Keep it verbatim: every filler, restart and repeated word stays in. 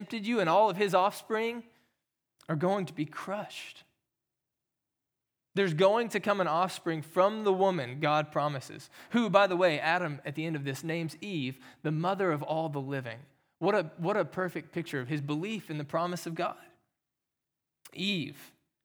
tempted you and all of his offspring are going to be crushed. There's going to come an offspring from the woman God promises, who, by the way, Adam at the end of this names Eve, the mother of all the living. What a, what a perfect picture of his belief in the promise of God. Eve,